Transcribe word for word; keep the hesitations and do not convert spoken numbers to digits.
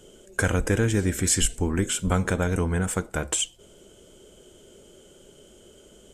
Carreteres i edificis públics van quedar greument afectats.